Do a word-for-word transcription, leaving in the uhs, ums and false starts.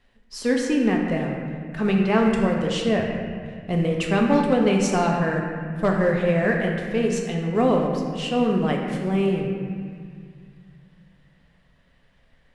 Circe met them, coming down toward the ship, and they trembled when they saw her, for her hair and face and robes shone like flame.